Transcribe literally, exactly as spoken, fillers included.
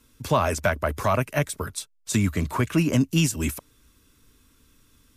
Supplies backed by product experts, so you can quickly and easily find